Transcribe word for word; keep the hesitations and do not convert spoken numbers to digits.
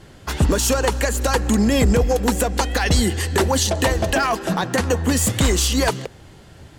Mashore can start to name no one was a bakari. The way she turned down, I tell the whiskey, she a